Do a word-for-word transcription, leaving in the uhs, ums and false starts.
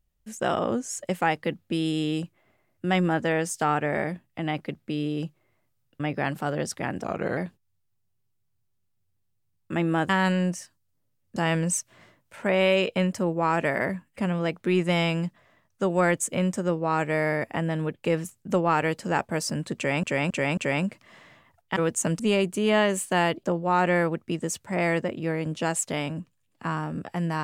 those. If I could be my mother's daughter and I could be my grandfather's granddaughter. My mother and sometimes pray into water, kind of like breathing the words into the water, and then would give the water to that person to drink, drink, drink, drink. And with some, the idea is that the water would be this prayer that you're ingesting, um, and that